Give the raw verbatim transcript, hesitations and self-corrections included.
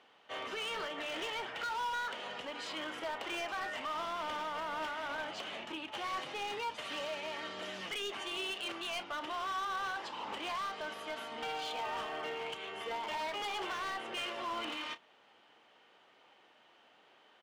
Было нелегко, но решился превозмочь препятствия все, прийти и мне помочь. Прятался смущая за этой маской.